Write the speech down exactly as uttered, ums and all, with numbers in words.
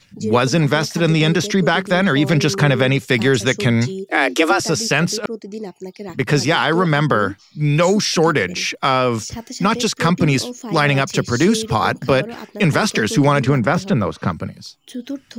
was invested in the industry back then, or even just kind of any figures that can uh, give us a sense? Because, yeah, I remember no shortage of not just companies lining up to produce pot, but investors who wanted to invest in those companies.